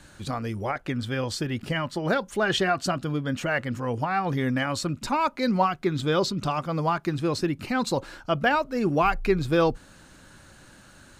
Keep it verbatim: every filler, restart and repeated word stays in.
Who's on the Watkinsville City Council, help flesh out something we've been tracking for a while here now. Some talk in Watkinsville, some talk on the Watkinsville City Council about the Watkinsville